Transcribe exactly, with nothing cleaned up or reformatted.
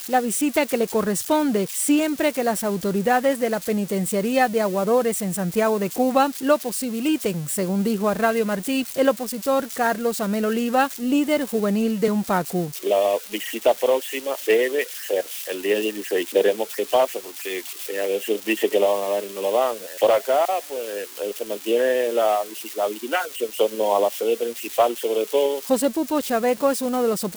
la visita que le corresponde siempre que las autoridades de la Penitenciaría de Aguadores en Santiago de Cuba lo posibiliten, según dijo a Radio Martí el opositor Carlos Amel Oliva, líder juvenil de UNPACU. La visita próxima debe ser el día dieciséis. Veremos qué pasa, porque a veces dice que la van a dar y no la dan. Por acá, pues, se mantiene la, la vigilancia en torno a la sede principal, sobre todo. José Pupo Chaveco es uno de los opositores